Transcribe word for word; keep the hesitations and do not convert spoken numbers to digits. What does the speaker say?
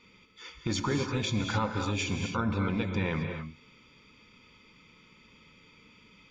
His great attention to composition earned him a nickname.